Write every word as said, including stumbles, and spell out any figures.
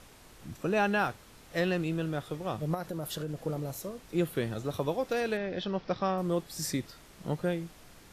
מפעלי ענק, אין להם אימייל מהחברה. ומה אתם מאפשרים לכולם לעשות? יפה, אז לחברות האלה יש לנו הבטחה מאוד בסיסית, אוקיי?